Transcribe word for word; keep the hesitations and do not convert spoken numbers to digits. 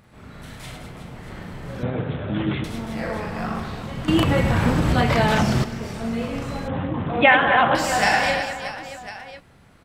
There we go. He had like a... Yeah, that was sad.